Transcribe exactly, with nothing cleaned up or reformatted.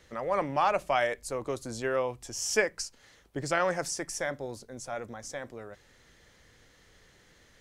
And I want to modify it so it goes to zero to six because I only have six samples inside of my sampler.